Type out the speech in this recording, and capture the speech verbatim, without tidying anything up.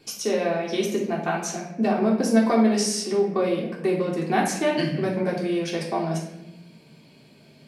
ездить на танцы. Да, мы познакомились с Любой, когда ей было девятнадцать лет. Mm-hmm. В этом году ей уже исполнилось